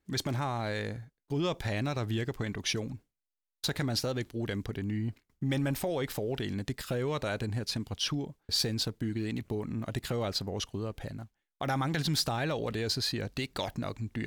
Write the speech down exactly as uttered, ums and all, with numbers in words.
Hvis man har øh, gryder og pander, der virker på induktion, så kan man stadigvæk bruge dem på det nye. Men man får ikke fordelene. Det kræver, der er den her temperatursensor bygget ind i bunden, og det kræver altså vores gryder og pander. Og der er mange, der ligesom stejler over det, og så siger, at det er godt nok en dyr